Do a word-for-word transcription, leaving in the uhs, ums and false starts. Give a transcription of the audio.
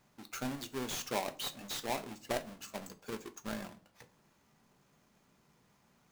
with transverse stripes and slightly flattened from the perfect round.